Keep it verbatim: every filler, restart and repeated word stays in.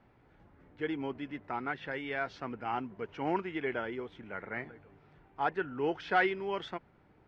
ਜਿਹੜੀ ਮੋਦੀ ਦੀ ਤਾਨਾਸ਼ਾਹੀ ਹੈ, ਸੰਵਿਧਾਨ ਬਚਾਉਣ ਦੀ ਜਿਹੜੀ ਲੜਾਈ ਉਹ ਅਸੀਂ ਲੜ ਰਹੇ ਹਾਂ। ਅੱਜ ਲੋਕਸ਼ਾਹੀ ਨੂੰ ਔਰ